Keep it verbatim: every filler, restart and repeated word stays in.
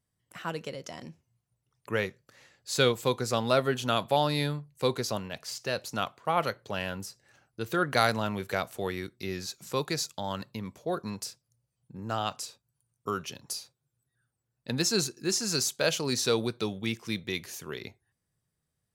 how to get it done. Great. So focus on leverage, not volume. Focus on next steps, not project plans. The third guideline we've got for you is focus on important, not urgent. And this is this is especially so with the weekly big three.